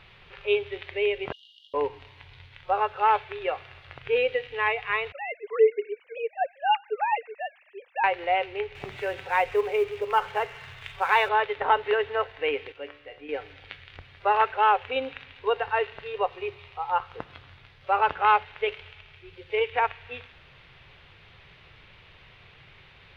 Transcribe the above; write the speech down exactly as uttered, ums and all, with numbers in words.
eins und zwei wieder. Oh. Paragraph vier. Jedes neue Eintritt ein Lärm mindestens schon drei Dummheiten gemacht hat, Verheiratete haben bloß noch zwei zu konstatieren. Paragraph fünf wurde als überflüssig erachtet. Paragraph sechs. Die Gesellschaft ist